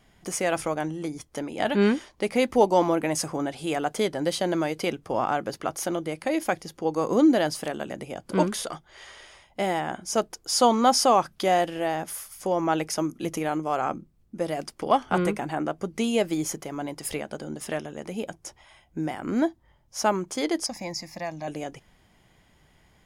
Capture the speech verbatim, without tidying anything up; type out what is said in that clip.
adressera frågan lite mer. Mm. Det kan ju pågå om organisationer hela tiden. Det känner man ju till på arbetsplatsen och det kan ju faktiskt pågå under ens föräldraledighet mm. också. Eh, så att sådana saker eh, får man liksom lite grann vara beredd på att mm. det kan hända. På det viset är man inte fredad under föräldraledighet. Men samtidigt så finns ju föräldraledighet